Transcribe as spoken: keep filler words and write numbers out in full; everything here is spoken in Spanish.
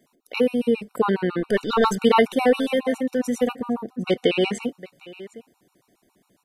eh, con pues, lo más viral que había desde entonces era como B T S, B T S.